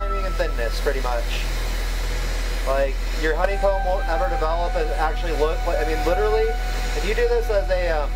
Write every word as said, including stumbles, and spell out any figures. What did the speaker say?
timing and thinness, pretty much. Like, your honeycomb won't ever develop and actually look like, I mean, literally, if you do this as a, um,